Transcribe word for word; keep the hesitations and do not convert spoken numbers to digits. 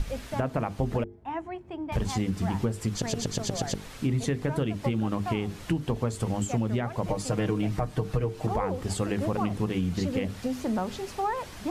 Data la popolazione precedenti di questi i ricercatori temono che tutto questo consumo di acqua possa avere un impatto preoccupante sulle forniture idriche.